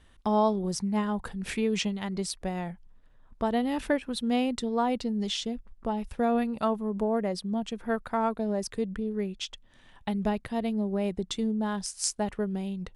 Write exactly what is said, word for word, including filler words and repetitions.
All was now confusion and despair, but an effort was made to lighten the ship by throwing overboard as much of her cargo as could be reached, and by cutting away the two masts that remained.